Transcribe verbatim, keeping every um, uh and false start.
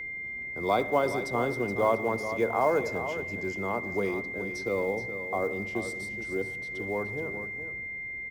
And likewise, at times when God wants to get our attention, he does not wait until our interests drift toward him.